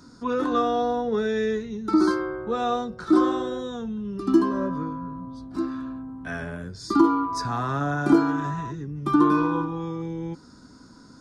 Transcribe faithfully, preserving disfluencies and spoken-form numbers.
will always welcome lovers as time goes.